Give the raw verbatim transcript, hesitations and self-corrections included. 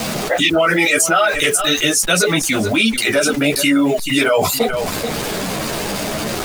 You know what I mean? It's not, it's, it, it doesn't make you weak. It doesn't make you, you know,